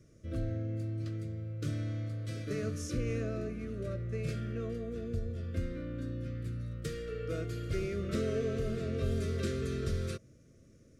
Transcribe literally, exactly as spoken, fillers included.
They'll tell you what they know, but they won't.